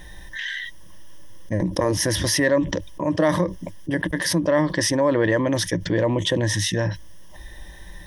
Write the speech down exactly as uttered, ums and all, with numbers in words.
Entonces, pues sí, era un, t- un trabajo, yo creo que es un trabajo que sí no volvería a menos que tuviera mucha necesidad.